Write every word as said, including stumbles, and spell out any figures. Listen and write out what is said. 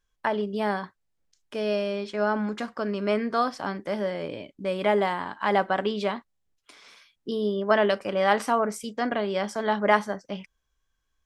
alineada, que llevaba muchos condimentos antes de, de ir a la, a la parrilla. Y bueno, lo que le da el saborcito en realidad son las brasas. Es